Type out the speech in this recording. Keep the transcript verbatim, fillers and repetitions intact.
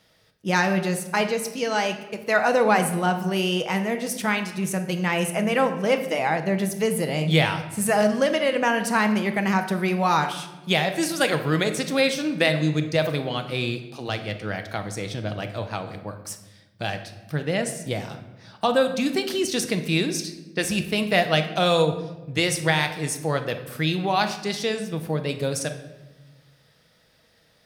Yeah, I would just, I just feel like if they're otherwise lovely and they're just trying to do something nice and they don't live there, they're just visiting. Yeah. This is a limited amount of time that you're going to have to rewatch. Yeah, if this was like a roommate situation, then we would definitely want a polite yet direct conversation about like, oh, how it works. But for this, yeah. Although, do you think he's just confused? Does he think that like, oh, this rack is for the pre-washed dishes before they go some...